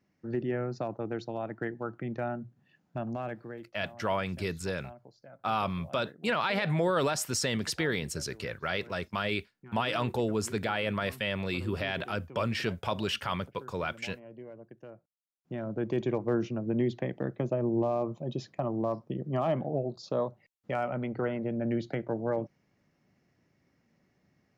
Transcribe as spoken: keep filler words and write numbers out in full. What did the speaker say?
videos, although there's a lot of great work being done. Um, a lot of great at drawing kids in. Um, but, you know, I had more or less the same experience as a kid, right? Like my my uncle was the guy in my family who had a bunch of published comic book collection. I do. I look at the, you know, the digital version of the newspaper because I love, I just kind of love the, you know, I'm old. So, yeah, I'm ingrained in the newspaper world.